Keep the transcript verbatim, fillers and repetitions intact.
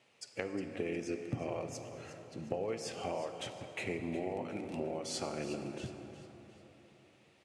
Every day that passed, the boy's heart became more and more silent.